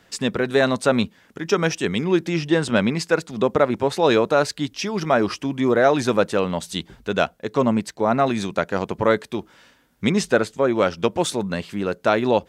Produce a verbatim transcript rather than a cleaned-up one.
Sne pred Vianocami, pričom ešte minulý týždeň sme ministerstvu dopravy poslali otázky, či už majú štúdiu realizovateľnosti, teda ekonomickú analýzu takéhoto projektu. Ministerstvo ju až do poslednej chvíle tajilo.